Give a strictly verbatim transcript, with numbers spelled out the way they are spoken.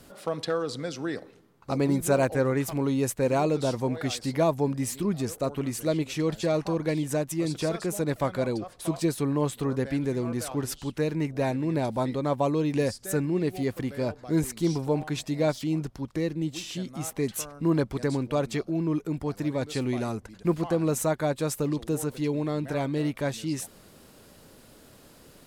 Amenințarea terorismului este reală, dar vom câștiga, vom distruge statul islamic și orice altă organizație încearcă să ne facă rău. Succesul nostru depinde de un discurs puternic, de a nu ne abandona valorile, să nu ne fie frică. În schimb, vom câștiga fiind puternici și isteți. Nu ne putem întoarce unul împotriva celuilalt. Nu putem lăsa ca această luptă să fie una între America și